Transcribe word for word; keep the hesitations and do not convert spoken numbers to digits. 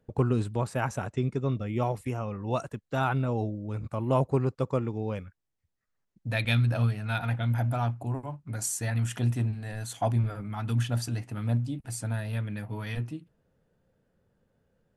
وكل اسبوع ساعة ساعتين كده نضيعه فيها الوقت بتاعنا ونطلعه كل الطاقة اللي جوانا. ده جامد قوي. انا انا كمان بحب العب كوره، بس يعني مشكلتي ان صحابي ما ما عندهمش نفس الاهتمامات دي، بس انا هي من هواياتي.